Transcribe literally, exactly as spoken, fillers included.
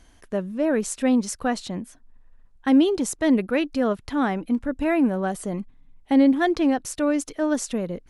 The very strangest questions. I mean to spend a great deal of time in preparing the lesson and in hunting up stories to illustrate it.